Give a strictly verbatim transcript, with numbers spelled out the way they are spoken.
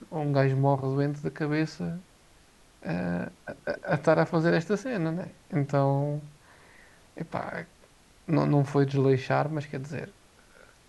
um gajo morre doente da cabeça a, a, a estar a fazer esta cena, né? Então, epá, não, não foi desleixar, mas quer dizer.